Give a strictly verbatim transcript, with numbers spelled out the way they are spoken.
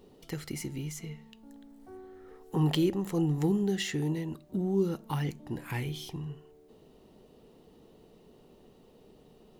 auf diese Wiese, umgeben von wunderschönen uralten Eichen.